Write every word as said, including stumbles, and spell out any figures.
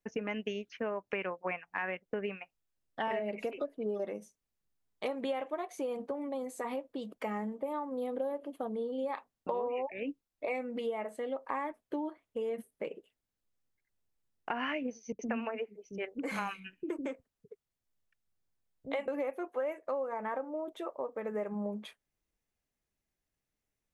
sí me han dicho, pero bueno, a ver, tú dime, A ¿cuál es ver, el ¿qué sí? prefieres? ¿Enviar por accidente un mensaje picante a un miembro de tu familia Uy, o ok. enviárselo a tu jefe? Ay, eso sí está muy difícil. Am, En tu jefe puedes o ganar mucho o perder mucho.